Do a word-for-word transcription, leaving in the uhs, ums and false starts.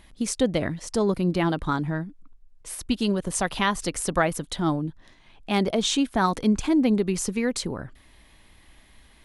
He stood there, still looking down upon her, speaking with a sarcastic, subrisive tone, and, as she felt, intending to be severe to her.